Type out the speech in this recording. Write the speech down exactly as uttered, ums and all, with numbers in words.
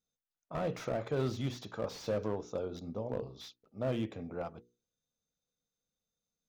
Eye trackers used to cost several thousand dollars, but now you can grab a